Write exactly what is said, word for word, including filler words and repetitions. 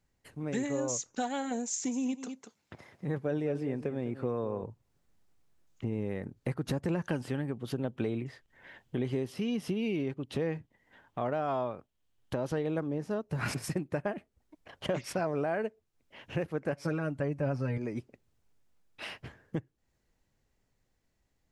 Me dijo, Despacito. y después al día siguiente me dijo, eh, ¿escuchaste las canciones que puse en la playlist? Yo le dije, sí, sí, escuché. Ahora te vas a ir a la mesa, te vas a sentar, te vas a hablar, después te vas a levantar y te vas a ir, le dije.